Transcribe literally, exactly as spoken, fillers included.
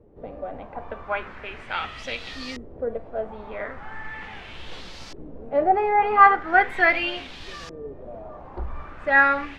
Like when I cut the white face off, so I can use for the fuzzy hair. And then I already have the blood sooty. So